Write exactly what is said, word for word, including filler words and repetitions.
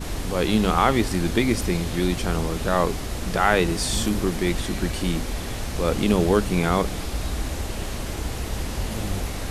But you know, obviously the biggest thing is really trying to work out. Diet is super big, super key. But you know, working out,